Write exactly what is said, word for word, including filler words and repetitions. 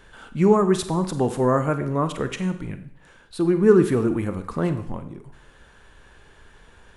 You are responsible for our having lost our champion, so we really feel that we have a claim upon you.